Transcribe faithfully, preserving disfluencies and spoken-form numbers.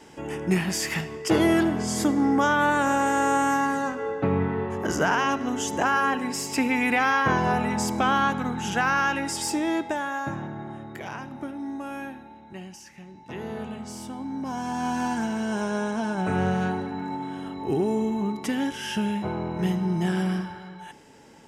сходили с ума, заблуждались, терялись, погружались в себя. Как бы мы не сходили с ума, удержи меня.